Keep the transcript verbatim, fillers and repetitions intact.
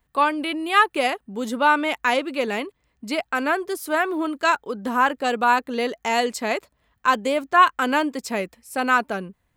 कौंडिन्याकेँ बुझबामे आबि गेलनि जे अनन्त स्वयं हुनका उद्धार करबाक लेल आयल छथि आ देवता अनन्त छथि, सनातन।